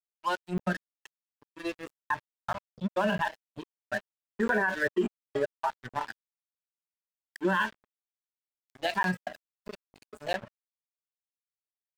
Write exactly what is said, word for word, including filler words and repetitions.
You're gonna have to, but you're gonna have to release your thoughts. You have to, that kind of stuff.